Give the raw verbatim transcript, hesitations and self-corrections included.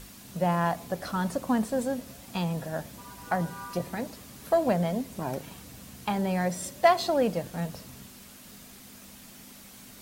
that the consequences of anger are different for women. Right. And they are especially different